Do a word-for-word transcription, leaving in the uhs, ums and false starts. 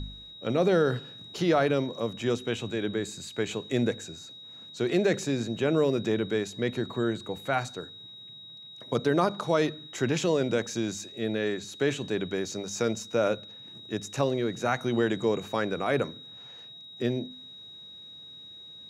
Another key item of geospatial database is spatial indexes. So indexes in general in the database make your queries go faster. But they're not quite traditional indexes in a spatial database in the sense that it's telling you exactly where to go to find an item. In